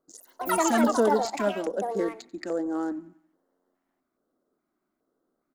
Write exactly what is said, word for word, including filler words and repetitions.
and some sort of struggle appeared to be going on.